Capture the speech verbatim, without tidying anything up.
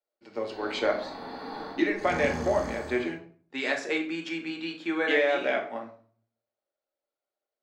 to those workshops. You didn't find that form yet, did you? The S A B G B D Q N A? Yeah, that one.